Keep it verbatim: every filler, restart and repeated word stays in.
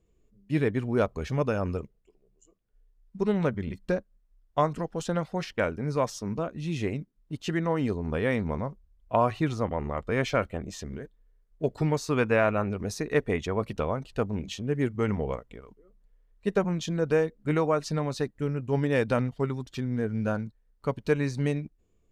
birebir bu yaklaşıma dayandırmak durumumuzu. Bununla birlikte Antroposen'e hoş geldiniz aslında Zizek'in iki bin on yılında yayınlanan Ahir Zamanlarda Yaşarken isimli okuması ve değerlendirmesi epeyce vakit alan kitabının içinde bir bölüm olarak yer alıyor. Kitabın içinde de global sinema sektörünü domine eden Hollywood filmlerinden, kapitalizmin